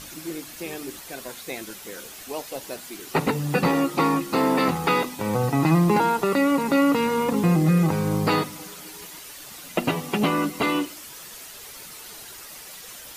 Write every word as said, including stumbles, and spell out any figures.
Beginning to tan, which is kind of our standard pair. Well sussed that cedar.